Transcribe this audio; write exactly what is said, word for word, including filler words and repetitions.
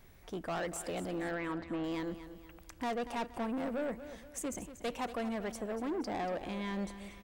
key guards standing around me, and uh, they kept going over, excuse me, they kept going over to the window, and